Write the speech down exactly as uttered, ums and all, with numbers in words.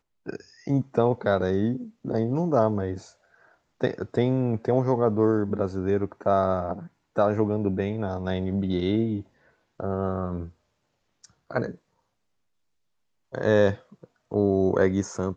Então, cara, aí, aí não dá, mas tem, tem, tem um jogador brasileiro que tá, tá jogando bem na, na N B A. ahn, cara, é o Egg